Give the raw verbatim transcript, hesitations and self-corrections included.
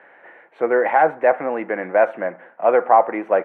So there has definitely been investment. Other properties like